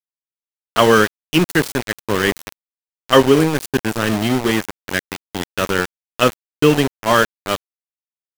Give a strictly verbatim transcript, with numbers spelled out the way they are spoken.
our interest in exploration, our willingness to design new ways of connecting to each other, of building art, of